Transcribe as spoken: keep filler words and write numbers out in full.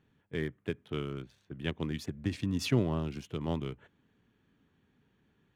Et peut-être, heu, c'est bien qu'on ait eu cette définition, hein, justement de